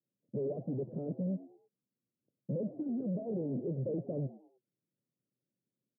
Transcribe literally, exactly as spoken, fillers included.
Milwaukee, Wisconsin. Make sure your voting is based on